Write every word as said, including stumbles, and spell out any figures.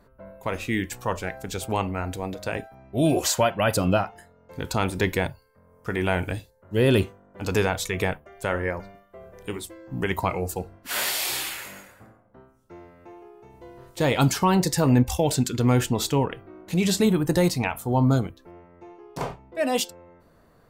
quite a huge project for just one man to undertake. Ooh, swipe right on that. And at times I did get pretty lonely. Really? And I did actually get very ill. It was really quite awful. Jay, I'm trying to tell an important and emotional story. Can you just leave it with the dating app for one moment? Finished.